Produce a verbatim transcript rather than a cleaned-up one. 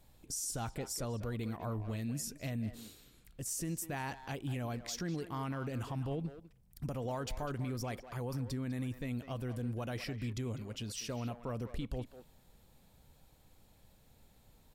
suck at celebrating our wins. And since that, I, you know, I'm extremely honored and humbled. But a large part of me was like, I wasn't doing anything other than what I should be doing, which is showing up for other people.